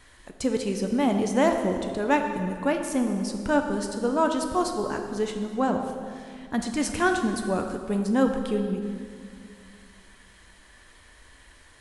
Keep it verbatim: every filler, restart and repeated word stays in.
Activities of men is therefore to direct them with great singleness of purpose to the largest possible acquisition of wealth, and to discountenance work that brings no pecuniary